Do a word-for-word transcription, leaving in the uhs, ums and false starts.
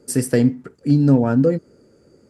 se está in- innovando